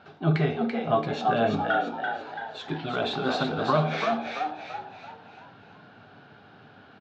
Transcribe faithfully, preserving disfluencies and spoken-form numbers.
Okay, okay, I'll just um, scoop the rest of this into the brush.